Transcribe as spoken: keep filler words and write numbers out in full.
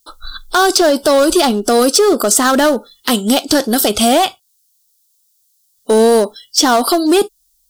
Ơ trời tối thì ảnh tối chứ, có sao đâu, ảnh nghệ thuật nó phải thế. Ồ, cháu không biết,